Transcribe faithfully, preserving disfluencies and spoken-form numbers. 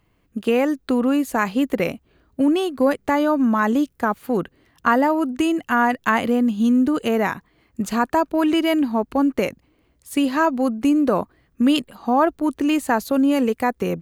ᱜᱮᱞ ᱛᱩᱨᱩᱭ ᱥᱟᱹᱦᱤᱛ ᱨᱮ ᱩᱱᱤ ᱜᱚᱡ ᱛᱟᱭᱚᱢ ᱢᱟᱞᱤᱠ ᱠᱟᱯᱷᱩᱨ, ᱟᱞᱟᱩᱫᱫᱤᱱ ᱟᱨ ᱟᱡᱨᱮᱱ ᱦᱤᱱᱫᱩ ᱮᱨᱟ ᱡᱷᱟᱛᱟᱯᱚᱞᱞᱤ ᱨᱮᱱ ᱦᱚᱯᱚᱱᱛᱮᱫ ᱥᱤᱦᱟᱵᱩᱫᱫᱤᱱ ᱫᱚ ᱢᱤᱫ ᱦᱚᱲ ᱯᱩᱛᱞᱤ ᱥᱟᱥᱚᱱᱤᱭᱟᱹ ᱞᱮᱠᱟᱛᱮ